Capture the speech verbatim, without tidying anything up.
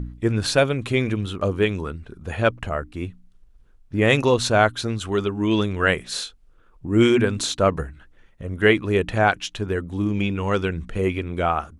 In the seven kingdoms of England, the Heptarchy, the Anglo-Saxons were the ruling race, rude and stubborn, and greatly attached to their gloomy northern pagan gods.